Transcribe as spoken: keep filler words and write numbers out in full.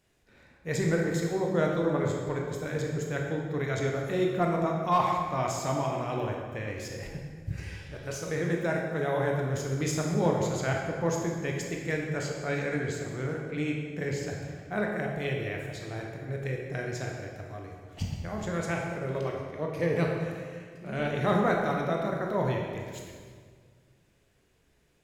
Esimerkiksi ulko- ja turvallisuuspoliittista esitystä ja kulttuuriasioita ei kannata ahtaa samaan aloitteeseen. Ja tässä oli hyvin tärkeää ohjeita myös, että missä muodossa sähköpostin tekstikentässä tai erillisessä liitteessä. Älkää P D F:ssä lähettäkö, ne teettää lisätöitä paljon. Ja on siellä sähköinen lomakin. Okei, no. Äh, ihan hyvä, että annetaan tarkat ohjeet tietysti.